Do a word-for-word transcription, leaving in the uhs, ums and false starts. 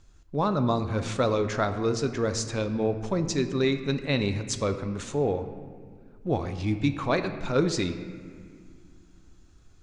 One among her fellow travelers addressed her more pointedly than any had spoken before. "Why, you be quite a posy."